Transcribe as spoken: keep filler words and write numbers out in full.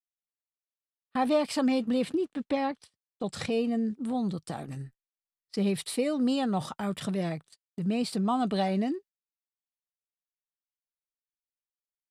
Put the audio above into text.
Haar werkzaamheid bleef niet beperkt tot genen wondertuinen. Ze heeft veel meer nog uitgewerkt. De meeste mannenbreinen